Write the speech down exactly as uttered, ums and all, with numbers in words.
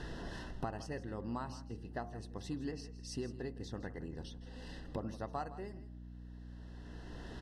para ser lo más eficaces posibles siempre que son requeridos. Por nuestra parte,